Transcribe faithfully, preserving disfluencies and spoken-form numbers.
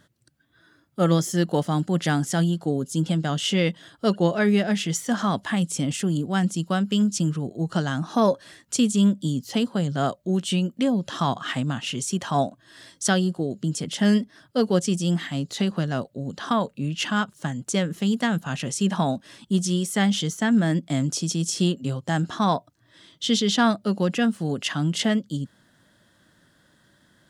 俄罗斯国防部长绍伊古今天表示，俄国二月二十四号派遣数以万计官兵进入乌克兰后，迄今已摧毁了乌军六套海马式系统。绍伊古并且称，俄国迄今还摧毁了五套鱼叉反舰飞弹发射系统，以及三十三门 M 七七七 榴弹炮。事实上，俄国政府常称以